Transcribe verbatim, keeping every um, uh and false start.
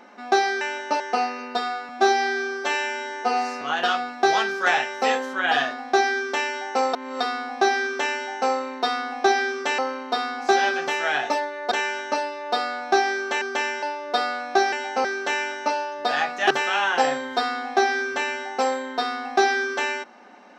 Slide up one fret, fifth fret. Seventh fret. Back down five.